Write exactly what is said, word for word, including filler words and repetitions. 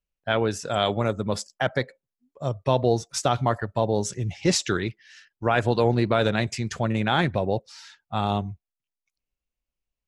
That was uh, one of the most epic uh, bubbles, stock market bubbles in history, rivaled only by the nineteen twenty-nine bubble. Um,